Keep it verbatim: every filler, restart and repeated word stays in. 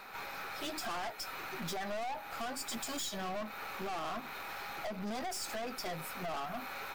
He taught general constitutional law, administrative law,